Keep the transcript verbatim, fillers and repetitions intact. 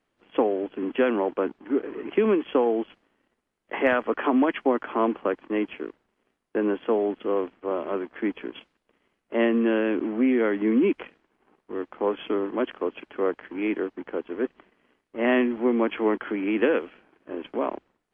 souls in general, but human souls have a much more complex nature than the souls of uh, other creatures. And uh, we are unique. We're closer, much closer to our Creator because of it. And we're much more creative as well.